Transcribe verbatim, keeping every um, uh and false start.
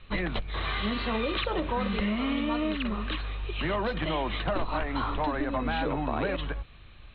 is the original terrifying story of a man who lived